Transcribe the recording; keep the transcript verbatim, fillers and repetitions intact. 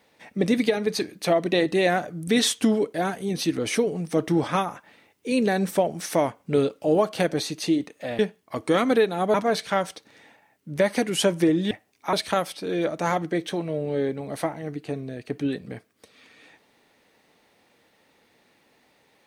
Men det vi gerne vil tage op i dag, det er, hvis du er i en situation, hvor du har en eller anden form for noget overkapacitet af at gøre med den arbejdskraft, hvad kan du så vælge arbejdskraft? Og der har vi begge to nogle, nogle erfaringer, vi kan, kan byde ind med.